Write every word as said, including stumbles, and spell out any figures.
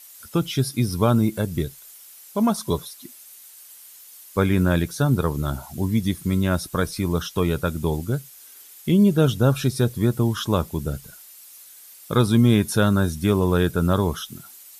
тотчас и званый обед, по-московски. Полина Александровна, увидев меня, спросила, что я так долго, и, не дождавшись ответа, ушла куда-то. Разумеется, она сделала это нарочно.